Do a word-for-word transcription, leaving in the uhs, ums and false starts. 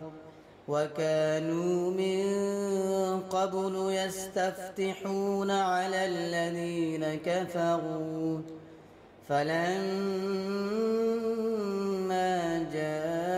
وكانوا من قبل يستفتحون على الذين كفروا فلما جاء